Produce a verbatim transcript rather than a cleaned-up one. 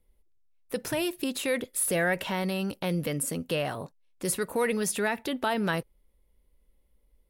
The play featured Sarah Canning and Vincent Gale. This recording was directed by Mike